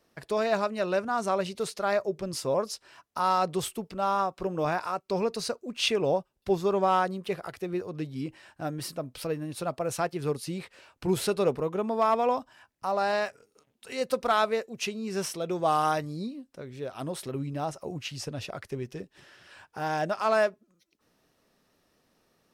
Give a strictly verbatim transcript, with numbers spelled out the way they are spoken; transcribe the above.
tak tohle je hlavně levná záležitost, která je open source a dostupná pro mnohé a tohle to se učilo pozorováním těch aktivit od lidí. My si tam psali něco na padesáti vzorcích, plus se to doprogramovávalo, ale je to právě učení ze sledování, takže ano, sledují nás a učí se naše aktivity. No ale